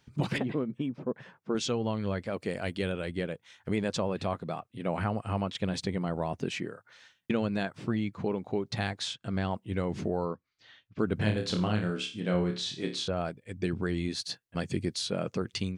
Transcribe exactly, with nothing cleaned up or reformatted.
okay. you and me for, for so long. They're like, okay, I get it. I get it. I mean, that's all they talk about. You know, how, how much can I stick in my Roth this year? You know, in that free quote unquote tax amount, you know, for, for dependents and minors, you know, it's, it's, uh, they raised, I think it's uh, thirteen